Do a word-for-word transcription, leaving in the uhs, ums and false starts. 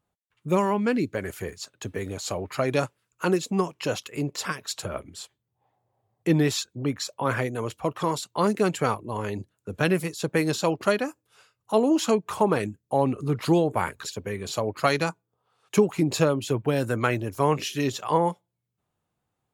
There are many benefits to being a sole trader, and it's not just in tax terms. In this week's I Hate Numbers podcast, I'm going to outline the benefits of being a sole trader. I'll also comment on the drawbacks to being a sole trader, talk in terms of where the main advantages are,